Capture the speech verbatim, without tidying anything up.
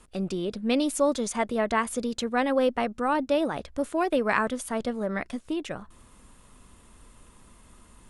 Indeed, many soldiers had the audacity to run away by broad daylight before they were out of sight of Limerick Cathedral.